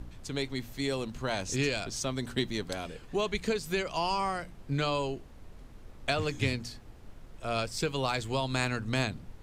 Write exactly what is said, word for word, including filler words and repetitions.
to make me feel impressed. Yeah. There's something creepy about it. Well, because there are no elegant, uh, civilized, well-mannered men.